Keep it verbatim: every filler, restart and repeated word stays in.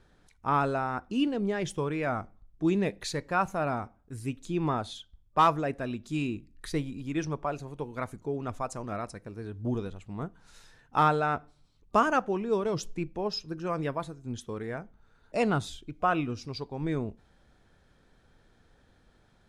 Αλλά είναι μια ιστορία που είναι ξεκάθαρα δική μας, παύλα ιταλική. Ξεγυρίζουμε πάλι σε αυτό το γραφικό ούνα φάτσα, ούνα ράτσα και άλλες μπουρδες, ας πούμε. Αλλά πάρα πολύ ωραίος τύπος, δεν ξέρω αν διαβάσατε την ιστορία. Ένας υπάλληλος νοσοκομείου